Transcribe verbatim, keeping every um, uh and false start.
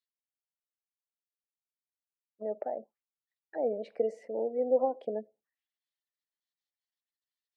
Meu pai. Ah, a gente cresceu ouvindo rock, né?